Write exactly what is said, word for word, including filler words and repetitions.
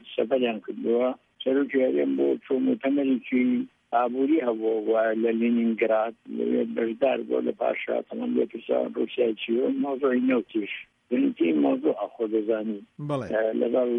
Sepanjang kedua, Cherokee yang bercuma memiliki aburi hawa le Leningrad, le berdargo le Pasha, teman dia kisah Rusia cium, mahu inotif. Ini mahu aku bezani. Lepas